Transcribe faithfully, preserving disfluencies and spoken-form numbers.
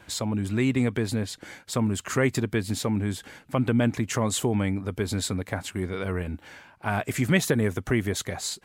someone who's leading a business, someone who's created a business, someone who's fundamentally transforming the business and the category that they're in. Uh, if you've missed any of the previous guests,